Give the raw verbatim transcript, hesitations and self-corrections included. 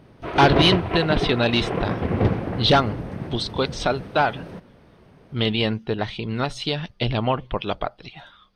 Ardiente nacionalista, Jan buscó exaltar, mediante la gimnasia, el amor por la patria.